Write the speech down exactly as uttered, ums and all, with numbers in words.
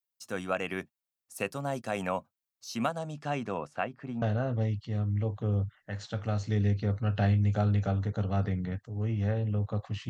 地と言われる瀬戸内海のしまなみ海道サイクリングहै ना भाई कि हम लोग एक्स्ट्रा क्लास ले लेके अपना टाइम निकाल निकाल के करवा देंगे तो वही है इन लोग का खुशी